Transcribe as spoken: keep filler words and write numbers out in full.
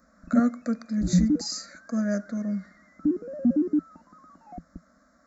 как подключить клавиатуру